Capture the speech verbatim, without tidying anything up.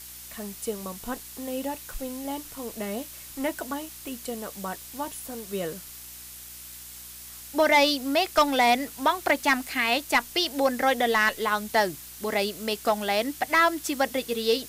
khang trường bom phậtในรัฐ Queensland ផងដែរនៅក្បែរទីជនបទ Watsonville បុរីមេកុងឡែនបងប្រចាំខែចាប់ពីbốn trămដុល្លារឡើងទៅបុរីមេកុងឡែនផ្ដើមជីវិតរីករាយ